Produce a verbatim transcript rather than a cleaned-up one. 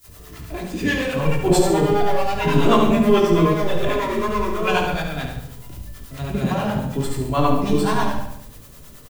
Mampus lu. Mampus lu. Mampus lu, mampus.